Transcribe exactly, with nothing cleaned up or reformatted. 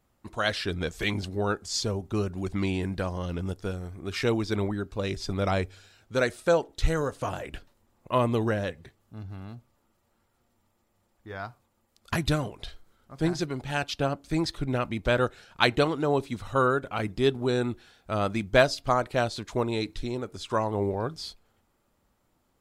impression that things weren't so good with me and Don, and that the, the show was in a weird place, and that I that I felt terrified on the reg. Mm-hmm. Yeah. I don't. Okay. Things have been patched up. Things could not be better. I don't know if you've heard, I did win uh, the best podcast of twenty eighteen at the Strong Awards.